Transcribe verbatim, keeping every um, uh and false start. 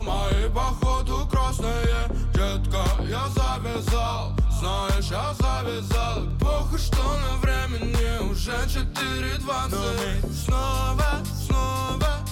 Мои походу красные, детка, я завязал. Знаешь, я завязал. Плохо, что на времени уже четыре двадцать. Но мы снова, снова